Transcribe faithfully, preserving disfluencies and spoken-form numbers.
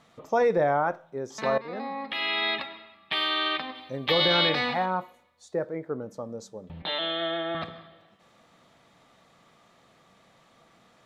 To play that is slide in and go down in half step increments on this one.